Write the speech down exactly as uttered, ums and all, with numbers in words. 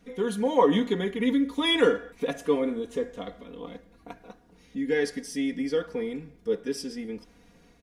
There's more. You can make it even cleaner. That's going in the TikTok, by the way. You guys could see these are clean, but this is even